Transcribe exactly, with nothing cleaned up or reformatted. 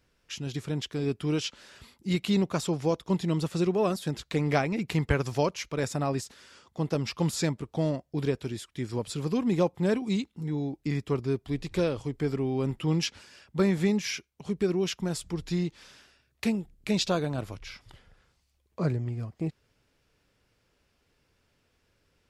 nas diferentes candidaturas, e aqui no Caça ao Voto continuamos a fazer o balanço entre quem ganha e quem perde votos. Para essa análise contamos, como sempre, com o diretor executivo do Observador, Miguel Pinheiro, e o editor de política, Rui Pedro Antunes. Bem-vindos. Rui Pedro, hoje começo por ti. Quem, quem está a ganhar votos? Olha, Miguel, quem